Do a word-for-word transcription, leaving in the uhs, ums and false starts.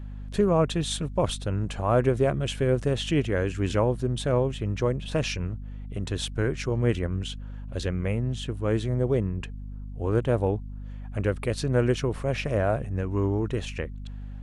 Two artists of Boston, tired of the atmosphere of their studios, resolved themselves in joint session into spiritual mediums as a means of raising the wind, or the devil, and of getting a little fresh air in the rural district.